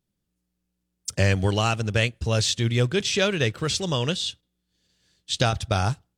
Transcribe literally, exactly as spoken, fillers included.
And we're live in the Bank Plus studio. Good show today. Chris Lemonis stopped by.